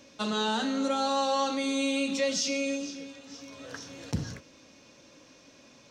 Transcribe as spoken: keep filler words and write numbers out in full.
من را می کشی